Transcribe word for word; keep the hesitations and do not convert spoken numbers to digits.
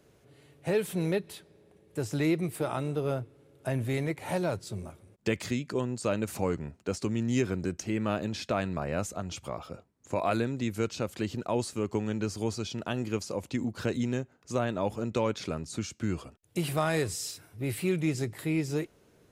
helfen mit, das Leben für andere ein wenig heller zu machen. Der Krieg und seine Folgen, das dominierende Thema in Steinmeiers Ansprache. Vor allem die wirtschaftlichen Auswirkungen des russischen Angriffs auf die Ukraine seien auch in Deutschland zu spüren. Ich weiß, wie viel diese Krise